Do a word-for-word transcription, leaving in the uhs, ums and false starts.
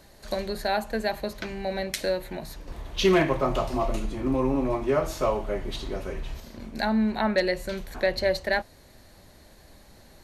condusă astăzi a fost un moment frumos. Ce e mai important acum pentru tine? Numărul unu mondial sau că ai câștigat aici? Am, ambele sunt pe aceeași treaptă.